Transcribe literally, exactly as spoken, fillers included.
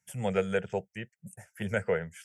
Bütün modelleri toplayıp filme koymuş.